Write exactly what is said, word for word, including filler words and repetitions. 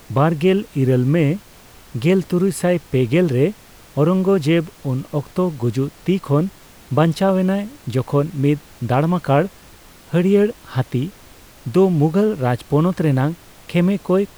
ᱵᱟᱨᱜᱮᱞ ᱤᱨᱟᱹᱞ ᱢᱮ ᱜᱮᱞᱛᱩᱨᱩᱭᱥᱟᱭ ᱯᱮᱜᱮᱞ ᱨᱮ ᱳᱨᱚᱸᱜᱚᱡᱮᱵ ᱩᱱ ᱚᱠᱛᱚ ᱜᱩᱡᱩᱜ ᱛᱤ ᱠᱷᱚᱱ ᱵᱟᱧᱪᱟᱣ ᱮᱱᱟᱭ ᱡᱚᱠᱷᱚᱱ ᱢᱤᱫ ᱫᱟᱲᱢᱟᱠᱟᱲ ᱦᱟᱹᱲᱭᱟᱹᱨ ᱦᱟᱹᱛᱤ ᱫᱚ ᱢᱩᱜᱷᱚᱞ ᱨᱟᱡᱽᱯᱚᱱᱚᱛ ᱨᱮᱱᱟᱜ ᱠᱷᱮᱢᱮ ᱠᱚᱭ